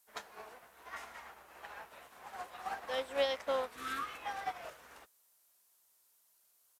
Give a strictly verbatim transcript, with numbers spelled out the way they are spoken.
That was really cool.